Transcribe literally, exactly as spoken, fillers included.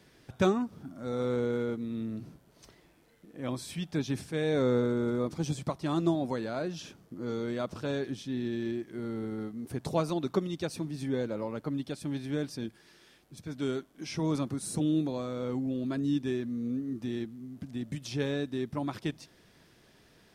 Matin, euh, et ensuite j'ai fait. Euh, après, je suis parti un an en voyage. Euh, et après, j'ai euh, fait trois ans de communication visuelle. Alors, la communication visuelle, c'est une espèce de chose un peu sombre euh, où on manie des, des, des budgets, des plans marketing.